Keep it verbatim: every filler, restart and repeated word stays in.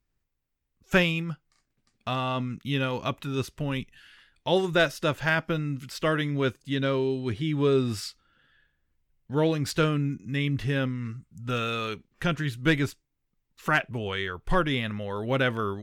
fame, um, you know, up to this point. All of that stuff happened, starting with, you know, he was, Rolling Stone named him the country's biggest frat boy or party animal or whatever